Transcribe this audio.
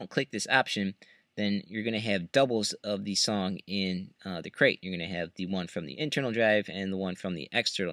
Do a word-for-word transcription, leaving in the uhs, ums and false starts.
click this option, then you're going to have doubles of the song in uh, the crate. You're going to have the one from the internal drive and the one from the external